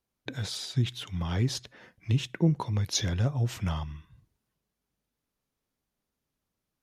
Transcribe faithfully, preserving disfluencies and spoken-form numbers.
es sich zumeist nicht um kommerzielle Aufnahmen.